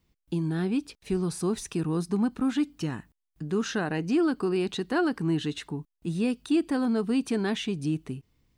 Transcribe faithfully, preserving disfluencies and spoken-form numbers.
І навіть філософські роздуми про життя. Душа раділа, коли я читала книжечку «Які талановиті наші діти».